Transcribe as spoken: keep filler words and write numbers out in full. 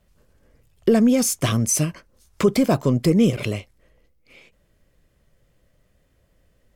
La mia stanza poteva contenerle.